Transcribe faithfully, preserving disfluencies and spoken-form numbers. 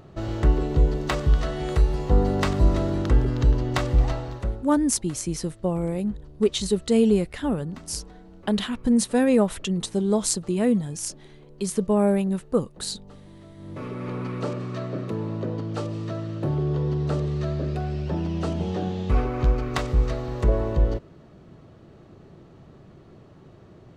One species of borrowing, which is of daily occurrence and happens very often to the loss of the owners, is the borrowing of books.